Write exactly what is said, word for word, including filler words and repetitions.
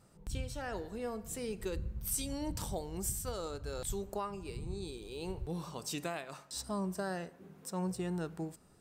接下来我会用这个金铜色的珠光眼影，哇，好期待哦！上在中间的部分，